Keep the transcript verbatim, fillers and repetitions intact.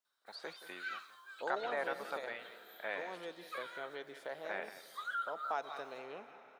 Com certeza. Ficar minerando também. É. Ou uma veia de ferro, porque uma veia de ferro é, é topada também, viu?